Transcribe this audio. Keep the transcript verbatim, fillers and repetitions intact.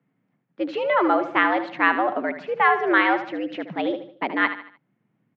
Did you know most salads travel over two thousand miles to reach your plate, but not